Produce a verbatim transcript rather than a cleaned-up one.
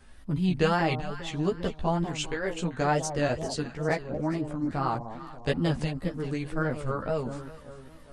When he died, she looked upon her spiritual guide's death as a direct warning from God that nothing could relieve her of her oath.